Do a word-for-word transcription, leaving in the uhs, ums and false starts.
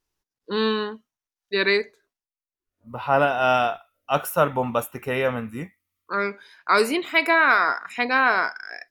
امم يا ريت. بحلقة أكثر بومباستيكية من دي. أيوة. عاوزين حاجة حاجة